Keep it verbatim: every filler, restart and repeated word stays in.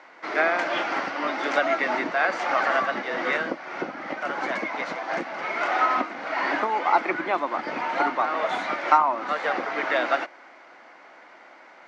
menunjukkan identitas masyarakat yel-yel terjadi gesekan. Itu atributnya apa Pak? Berupa kaos. Kaos. Kaos yang berbeda kan.